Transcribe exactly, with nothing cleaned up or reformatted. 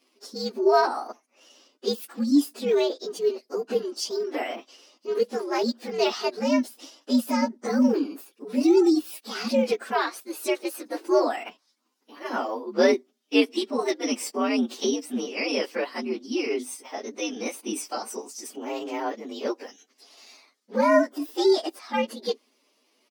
cave wall. They squeezed through it into an open chamber, and with the light from their headlamps, they saw bones literally scattered across the surface of the floor. Wow, but if people have been exploring caves in the area for a hundred years, how did they miss these fossils just laying out in the open? Well, to say it's hard to get